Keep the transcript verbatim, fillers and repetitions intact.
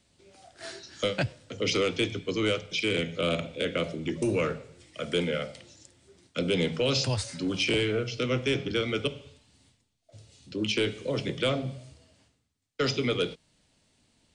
Është vërtet që po thuaj atë që e ka e ka publikuar Albania Albania Post, Post. Duke që është e vërtet, bile me do. Duke që është një plan, është me dhe